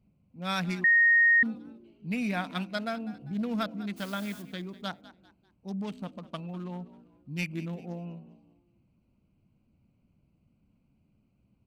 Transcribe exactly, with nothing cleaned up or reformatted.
nga hiuon niya ang tanang binuhat ni sa langit o sa yuta ubos sa pagpangulo ni Ginoong